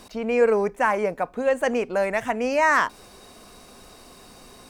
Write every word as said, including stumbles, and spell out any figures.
ที่นี่รู้ใจอย่างกับเพื่อนสนิทเลยนะคะเนี่ย